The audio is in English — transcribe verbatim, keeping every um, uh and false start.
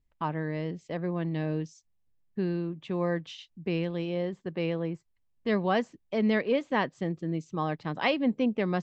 Potter is. Everyone knows who George Bailey is, the Baileys. There was and there is that sense in these smaller towns. I even think there must